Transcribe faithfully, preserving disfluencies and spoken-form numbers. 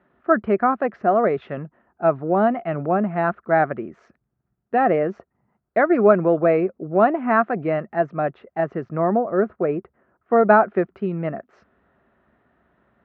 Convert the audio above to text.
for takeoff acceleration of one and one-half gravities. That is, everyone will weigh one-half again as much as his normal Earth weight for about fifteen minutes.